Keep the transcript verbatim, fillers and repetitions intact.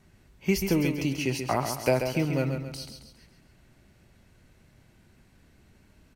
History teaches us that humans